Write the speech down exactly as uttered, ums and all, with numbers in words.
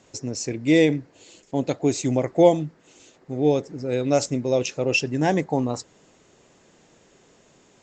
с Сергеем, он такой с юморком. Вот. У нас с ним была очень хорошая динамика, у нас